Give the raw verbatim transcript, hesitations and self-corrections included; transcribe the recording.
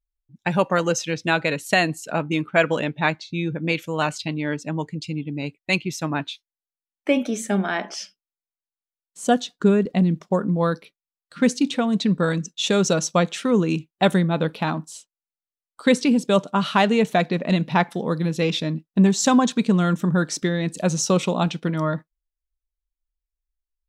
I hope our listeners now get a sense of the incredible impact you have made for the last ten years and will continue to make. Thank you so much. Thank you so much. Such good and important work. Christy Turlington Burns shows us why truly every mother counts. Christy has built a highly effective and impactful organization, and there's so much we can learn from her experience as a social entrepreneur.